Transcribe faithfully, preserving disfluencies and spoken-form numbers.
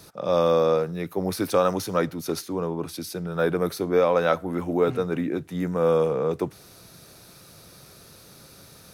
Uh, někomu si třeba nemusím najít tu cestu, nebo prostě si nenajdeme k sobě, ale nějak mu vyhovuje ten tým uh, to